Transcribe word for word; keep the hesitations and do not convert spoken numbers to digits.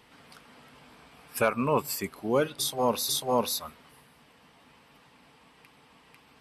Trennuḍ tikwal sɣur-sen.